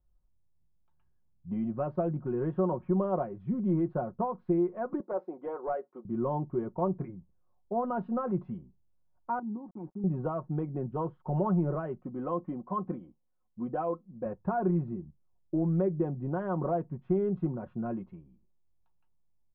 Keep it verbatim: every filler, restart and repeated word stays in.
The Universal Declaration of Human Rights (U D H R) tok say every person get right to belong to a country or nationality, and no person deserve make dem just comot him right to belong to him country without better reason or make dem deny am right to change him nationality.